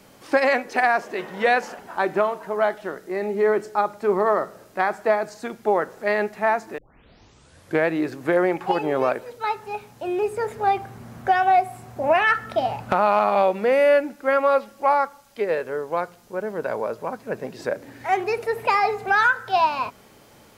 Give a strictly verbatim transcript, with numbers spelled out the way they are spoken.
Fantastic. Yes, I don't correct her. In here, it's up to her. That's Dad's soup board. Fantastic. Daddy is very important in your life. Like the, and this is like Grandma's rocket. Oh, man. Grandma's rocket, or rock, whatever that was. Rocket, I think you said. And this is Daddy's rocket.